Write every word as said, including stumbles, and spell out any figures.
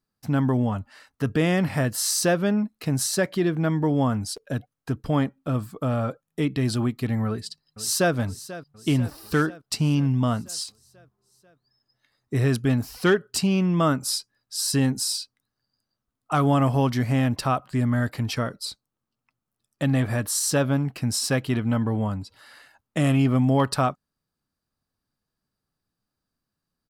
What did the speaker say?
number one. The band had seven consecutive number ones at the point of uh, Eight Days a Week getting released. Seven in thirteen months. It has been thirteen months since I Want to Hold Your Hand topped the American charts. And they've had seven consecutive number ones. And even more top.